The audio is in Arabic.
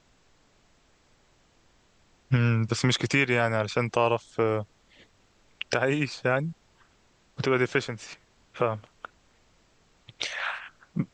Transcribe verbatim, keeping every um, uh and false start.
مم. بس مش كتير يعني علشان تعرف آه، تعيش يعني وتبقى deficiency. فاهم.